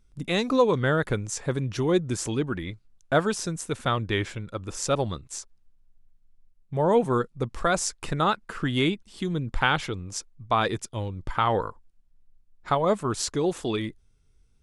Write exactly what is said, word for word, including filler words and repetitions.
The Anglo-Americans have enjoyed this liberty ever since the foundation of the settlements. Moreover, the press cannot create human passions by its own power. However skillfully